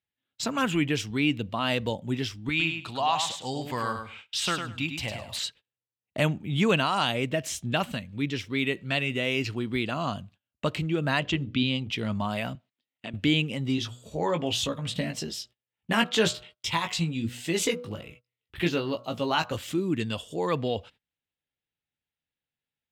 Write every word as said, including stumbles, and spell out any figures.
Sometimes we just read the Bible, we just read, gloss over certain details. And you and I, that's nothing. We just read it many days, we read on. But can you imagine being Jeremiah and being in these horrible circumstances, not just taxing you physically because of the lack of food and the horrible